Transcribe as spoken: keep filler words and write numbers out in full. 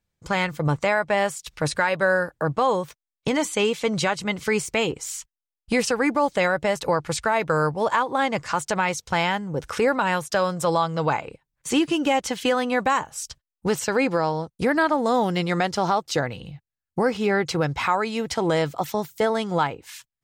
Plan from a therapist, prescriber, or both in a safe and judgment-free space. Your Cerebral therapist or prescriber will outline a customized plan with clear milestones along the way, so you can get to feeling your best. With Cerebral, you're not alone in your mental health journey. We're here to empower you to live a fulfilling life.